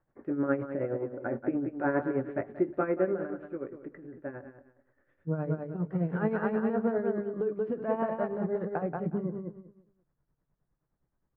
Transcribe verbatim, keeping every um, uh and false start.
to my sales. I've been badly affected by them, and I'm sure it's because of that. Right, okay. I, I never looked at that. I never, I didn't